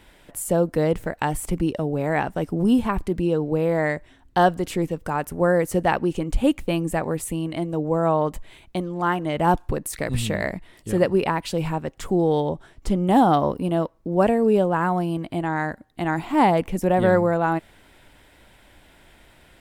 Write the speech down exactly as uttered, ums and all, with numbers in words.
It's so good for us to be aware of. Like, we have to be aware of the truth of God's word so that we can take things that we're seeing in the world and line it up with scripture, mm-hmm. yeah. so that we actually have a tool to know, you know, what are we allowing in our, in our head? Because whatever yeah. we're allowing